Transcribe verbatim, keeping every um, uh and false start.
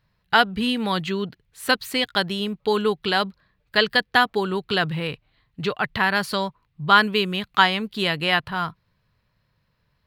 اب بھی موجود سب سے قدیم polo club Calcutta polo club ہے جو اٹھارہ سو بانوے میں قائم کیا گیا تھا۔